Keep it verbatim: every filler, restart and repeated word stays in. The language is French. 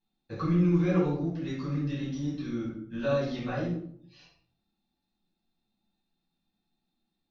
La commune nouvelle regroupe les communes déléguées de La Jemaye.